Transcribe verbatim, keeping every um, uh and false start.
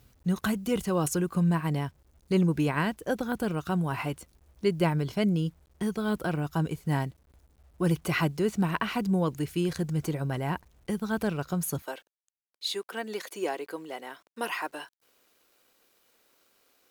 نقدر تواصلكم معنا. للمبيعات اضغط الرقم واحد، للدعم الفني اضغط الرقم اثنان، وللتحدث مع أحد موظفي خدمة العملاء اضغط الرقم صفر. شكراً لاختياركم لنا. مرحبا.